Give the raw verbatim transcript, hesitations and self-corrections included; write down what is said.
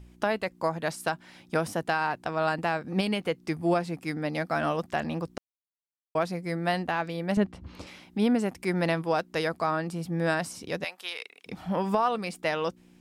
taitekohdassa, jossa tämä tavallaan tämä menetetty vuosikymmen, joka on ollut tämä niin kuin vuosikymmen, tämä viimeiset, viimeiset kymmenen vuotta, joka on siis myös jotenkin valmistellut